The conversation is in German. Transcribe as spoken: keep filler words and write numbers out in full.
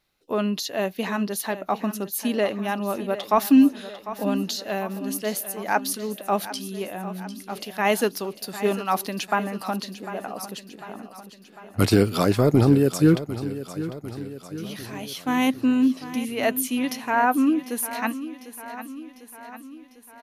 Und äh, wir haben deshalb auch unsere Ziele im Januar übertroffen. Und ähm, das lässt sich absolut auf die, ähm, auf die Reise zurückzuführen und auf den spannenden Content, den wir da ausgespielt haben. Welche Reichweiten haben die erzielt? Die Reichweiten, die sie erzielt haben, das kann...